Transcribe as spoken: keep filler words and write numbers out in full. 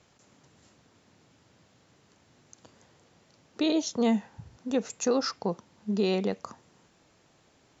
песня девчушку гелик